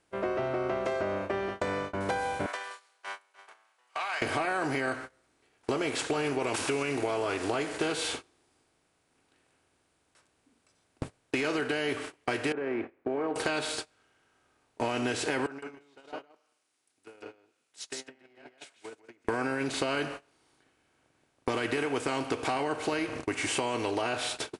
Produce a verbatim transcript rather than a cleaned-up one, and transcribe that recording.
Hi, Hiram here. Let me explain what I'm doing while I light this. The other day, I did a boil test on this Evernew setup, the Stand D X with the burner inside. But I did it without the power plate, which you saw in the last